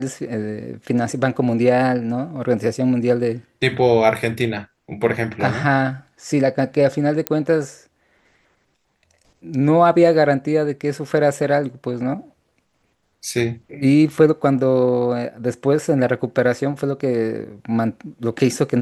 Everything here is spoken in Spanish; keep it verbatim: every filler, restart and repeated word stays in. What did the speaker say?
eh, financi- Banco Mundial, ¿no? Organización Mundial de... Tipo Argentina, por ejemplo, ¿no? Ajá, sí, la, ca- que a final de cuentas no había garantía de que eso fuera a hacer algo, pues, ¿no? Sí, Y fue lo- cuando eh, después en la recuperación fue lo que, man- lo que hizo que